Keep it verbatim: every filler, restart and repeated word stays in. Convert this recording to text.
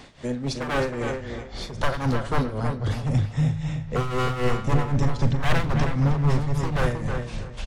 El míster eh, se está ganando el sueldo, ¿eh? Porque eh, tiene veintidós titulares, lo tiene muy muy difícil. Eh,